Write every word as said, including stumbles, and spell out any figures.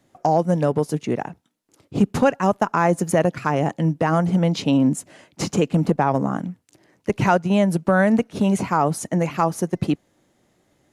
all the nobles of Judah. He put out the eyes of Zedekiah and bound him in chains to take him to Babylon. The Chaldeans burned the king's house and the house of the people.